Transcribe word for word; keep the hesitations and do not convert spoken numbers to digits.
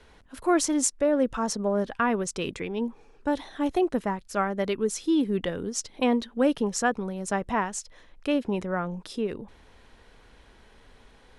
Of course, it is barely possible that I was daydreaming, but I think the facts are that it was he who dozed, and, waking suddenly as I passed, gave me the wrong cue.